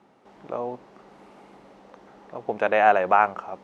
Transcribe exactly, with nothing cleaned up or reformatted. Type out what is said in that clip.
แล้วแล้วผมจะได้อะไรบ้างครับ